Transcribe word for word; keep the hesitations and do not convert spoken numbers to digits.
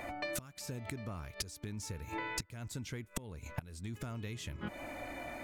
Fox said goodbye to Spin City to concentrate fully on his new foundation,